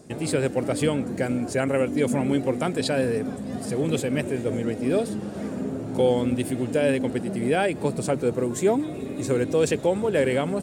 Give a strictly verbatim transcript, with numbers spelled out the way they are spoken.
Beneficios de exportación que han, se han revertido de forma muy importante ya desde el segundo semestre del dos mil veintidós, con dificultades de competitividad y costos altos de producción, y sobre todo ese combo le agregamos